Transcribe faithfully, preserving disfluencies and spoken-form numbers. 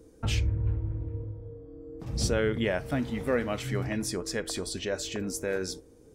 So yeah, thank you very much for your hints, your tips, your suggestions. There's